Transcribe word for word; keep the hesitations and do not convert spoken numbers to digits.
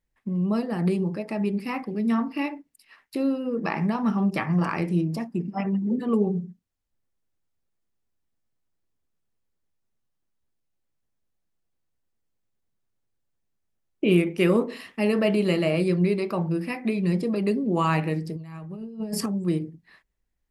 mới là đi một cái cabin khác của cái nhóm khác, chứ bạn đó mà không chặn lại thì chắc chị Toan muốn nó luôn. Thì kiểu hai đứa bay đi lẹ lẹ giùm đi để còn người khác đi nữa, chứ bay đứng hoài rồi chừng nào mới xong việc.